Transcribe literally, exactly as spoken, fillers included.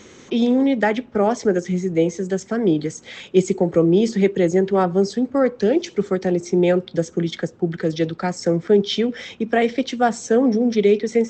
e em unidade próxima das residências das famílias. Esse compromisso representa um avanço importante para o fortalecimento das políticas públicas de educação infantil e para a efetivação de um direito essencial